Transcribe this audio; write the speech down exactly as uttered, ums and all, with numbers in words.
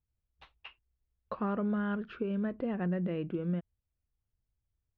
Koto maro cwer matek adada i dwe me.